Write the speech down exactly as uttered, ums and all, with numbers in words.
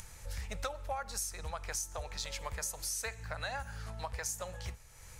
Então pode ser uma questão que a gente, uma questão seca, né? Uma questão que